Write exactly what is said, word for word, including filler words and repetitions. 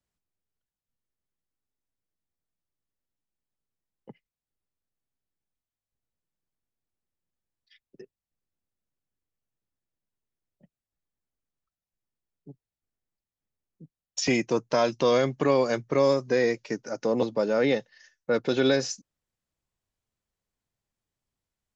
Sí, total, todo en pro, en pro de que a todos nos vaya bien. Por ejemplo, yo les